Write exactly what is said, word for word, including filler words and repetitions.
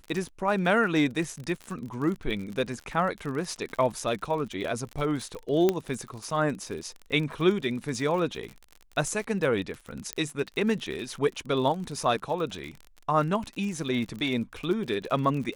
it is primarily this different grouping that is characteristic of psychology as opposed to all the physical sciences, including physiology. A secondary difference is that images which belong to psychology are not easily to be included among the